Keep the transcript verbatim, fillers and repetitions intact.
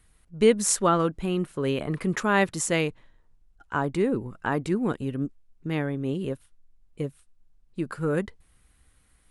Bibbs swallowed painfully and contrived to say, I do. I do want you to marry me if, if you could.